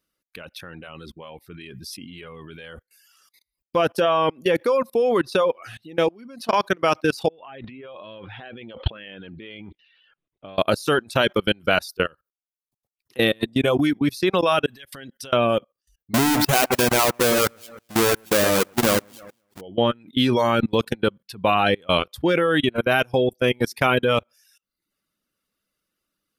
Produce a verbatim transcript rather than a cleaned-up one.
got turned down as well for the the C E O over there. But um, yeah, going forward, so you know we've been talking about this whole idea of having a plan and being uh, a certain type of investor, and you know we we've seen a lot of different uh, moves happening out there with uh, you know well, one Elon looking to to buy uh, Twitter. You know that whole thing is kind of